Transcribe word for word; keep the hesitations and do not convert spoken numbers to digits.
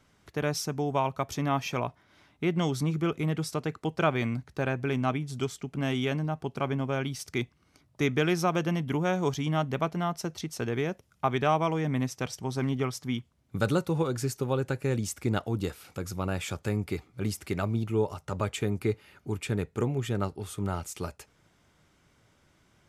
které s sebou válka přinášela. Jednou z nich byl i nedostatek potravin, které byly navíc dostupné jen na potravinové lístky. Ty byly zavedeny druhého října devatenáct set třicet devět a vydávalo je ministerstvo zemědělství. Vedle toho existovaly také lístky na oděv, takzvané šatenky, lístky na mýdlo a tabačenky určeny pro muže nad osmnáct let.